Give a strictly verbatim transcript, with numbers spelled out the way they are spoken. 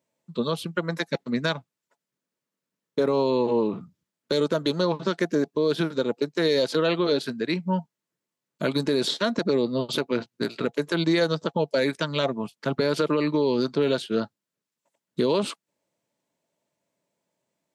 no simplemente caminar. Pero, pero también me gusta, que te puedo decir, de repente hacer algo de senderismo, algo interesante, pero no sé, pues de repente el día no está como para ir tan largos, tal vez hacerlo algo dentro de la ciudad. ¿Y vos?